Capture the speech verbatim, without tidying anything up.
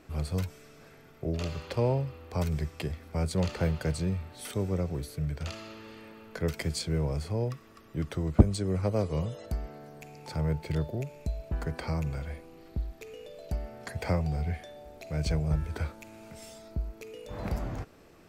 가서 오후부터 밤 늦게 마지막 타임까지 수업을 하고 있습니다. 그렇게 집에 와서 유튜브 편집을 하다가 잠에 들고 그 다음 날에 그 다음 날을 맞이하곤 합니다.